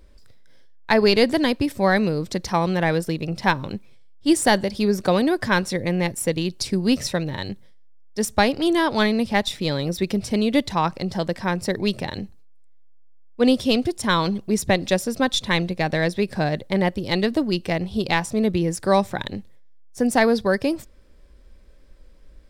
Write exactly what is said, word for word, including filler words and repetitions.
I waited the night before I moved to tell him that I was leaving town. He said that he was going to a concert in that city two weeks from then. Despite me not wanting to catch feelings, we continued to talk until the concert weekend. When he came to town, we spent just as much time together as we could, and at the end of the weekend, he asked me to be his girlfriend. Since I was working